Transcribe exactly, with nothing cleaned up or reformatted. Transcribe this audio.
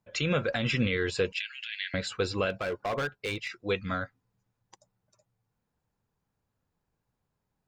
A team of engineers at General Dynamics was led by Robert H. Widmer.